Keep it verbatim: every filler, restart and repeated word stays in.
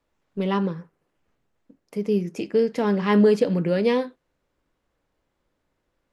mười lăm à? Thế thì chị cứ cho là hai mươi triệu một đứa nhá.